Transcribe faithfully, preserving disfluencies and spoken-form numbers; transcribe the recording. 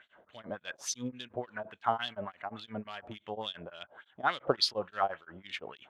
appointment that seemed important at the time, and like I'm zooming by people, and uh, I'm a pretty slow driver usually,